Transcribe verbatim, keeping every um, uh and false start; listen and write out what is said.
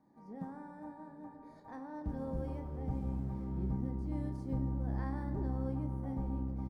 I know you think you could do too. I know you think